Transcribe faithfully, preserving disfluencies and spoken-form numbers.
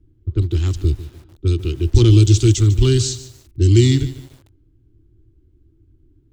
them to have to, the, the, they put a legislature in place, they lead,